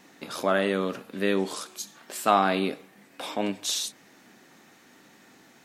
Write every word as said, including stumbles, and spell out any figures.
chwaraewr fuwch, thai, pont.